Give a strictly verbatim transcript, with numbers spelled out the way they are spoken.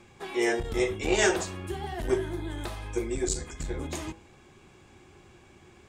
and, and, and with the music too.